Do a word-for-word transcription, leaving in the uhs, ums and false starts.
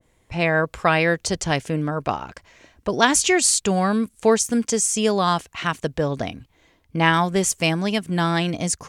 pair prior to Typhoon Merbok. But last year's storm forced them to seal off half the building. Now this family of nine is